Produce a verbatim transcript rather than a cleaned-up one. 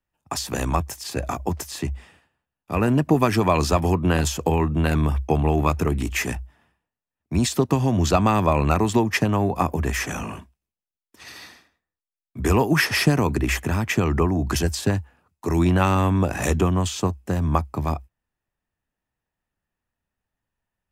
a své matce a otci, ale nepovažoval za vhodné s Oldnem pomlouvat rodiče. Místo toho mu zamával na rozloučenou a odešel. Bylo už šero, když kráčel dolů k řece k ruinám Hedonosote Makva.